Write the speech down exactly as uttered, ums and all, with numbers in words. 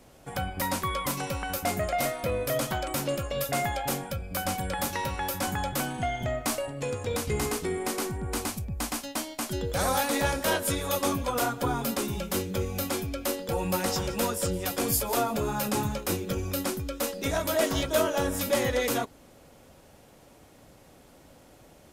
Dola zibere